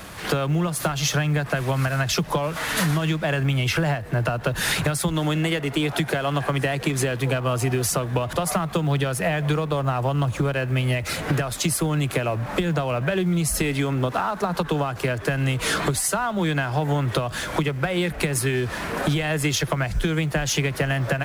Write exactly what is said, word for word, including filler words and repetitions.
Mulasztás is rengeteg van, mert ennek sokkal nagyobb eredménye is lehetne. Tehát én azt mondom, hogy negyedét értük el annak, amit elképzeltünk ebben az időszakban. Azt látom, hogy az erdőradarnál vannak jó eredmények, de azt csiszolni kell. A, például a belügyminisztériumot átláthatóvá kell tenni, hogy számoljon el havonta, hogy a beérkező jelzések, amelyek törvénytelenséget jelentenek,